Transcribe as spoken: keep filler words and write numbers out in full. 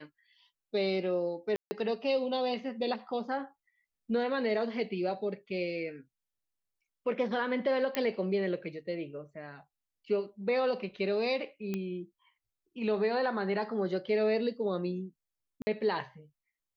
pero, pero creo que uno a veces ve las cosas no de manera objetiva porque, porque solamente ve lo que le conviene, lo que yo te digo. O sea, yo veo lo que quiero ver y, y lo veo de la manera como yo quiero verlo y como a mí me place.